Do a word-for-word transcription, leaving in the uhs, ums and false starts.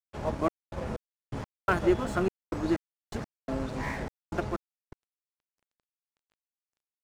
दिएको संगीत बुझे